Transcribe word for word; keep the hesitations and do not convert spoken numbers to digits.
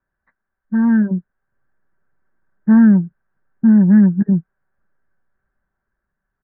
うん、うん、うん、うん、うん。